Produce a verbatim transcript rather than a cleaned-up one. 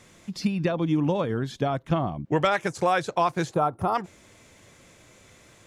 T W lawyers dot com. We're back at sly's office dot com.